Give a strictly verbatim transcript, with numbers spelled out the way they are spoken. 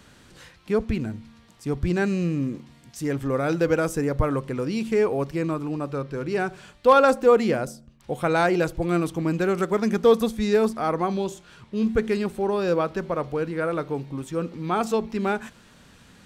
¿Qué opinan? Si opinan si el floral de veras sería para lo que lo dije o tienen alguna otra teoría. Todas las teorías, ojalá y las pongan en los comentarios. Recuerden que todos estos videos armamos un pequeño foro de debate para poder llegar a la conclusión más óptima.